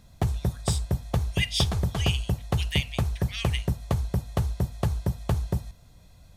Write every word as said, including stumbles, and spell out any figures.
Sports. Which league would they be promoting?